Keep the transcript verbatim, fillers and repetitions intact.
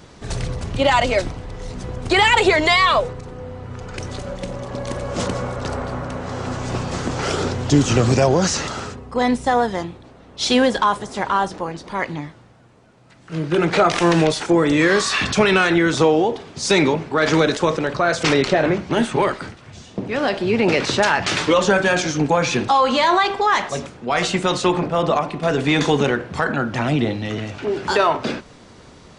Get out of here. Get out of here now! Dude, you know who that was? Gwen Sullivan. She was Officer Osborne's partner. I've been a cop for almost four years. twenty-nine years old, single, graduated twelfth in her class from the academy. Nice work. You're lucky you didn't get shot. We also have to ask her some questions. Oh, yeah? Like what? Like why she felt so compelled to occupy the vehicle that her partner died in. Uh, Don't.